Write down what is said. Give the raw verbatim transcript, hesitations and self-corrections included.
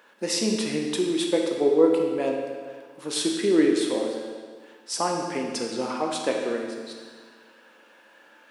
They seemed to him two respectable working men of a superior sort, sign painters or house decorators.